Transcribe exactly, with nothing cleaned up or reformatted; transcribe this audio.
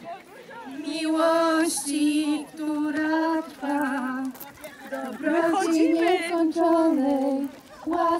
Miłości, która trwa, dobroci nieskończonej, łaski.